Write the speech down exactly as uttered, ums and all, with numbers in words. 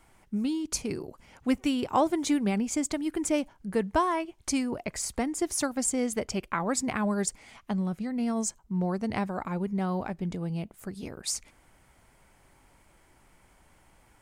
Me too. With the Olive and June Mani system, you can say goodbye to expensive services that take hours and hours and love your nails more than ever. I would know. I've been doing it for years.